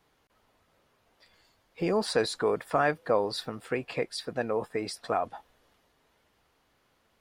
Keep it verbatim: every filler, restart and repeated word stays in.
He also scored five goals from free kicks for the North East club.